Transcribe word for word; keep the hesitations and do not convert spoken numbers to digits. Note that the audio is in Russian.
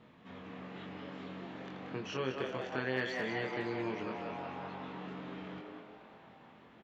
джой ты повторяешься мне это не нужно